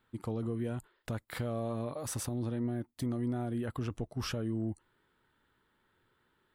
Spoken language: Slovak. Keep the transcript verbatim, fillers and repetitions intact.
kolegovia, tak sa samozrejme tí novinári akože pokúšajú